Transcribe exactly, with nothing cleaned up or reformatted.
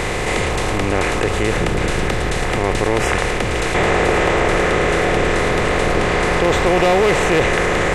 Да, такие вопросы. То, что удовольствие